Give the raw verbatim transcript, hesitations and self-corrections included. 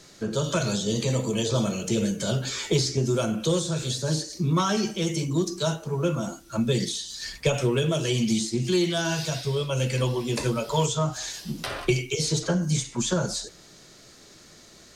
sobretot per la gent que no coneix la malaltia mental, és que durant tots aquests anys mai he tingut cap problema amb ells. Cap problema d'indisciplina, cap problema de que no vulguin fer una cosa. Ells estan disposats.